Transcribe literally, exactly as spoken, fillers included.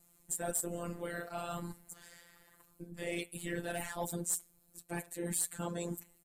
That's the one where um, they hear that a health inspector's coming